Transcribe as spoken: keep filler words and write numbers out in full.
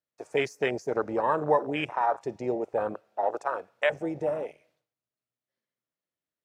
to face things that are beyond what we have to deal with them all the time, every day.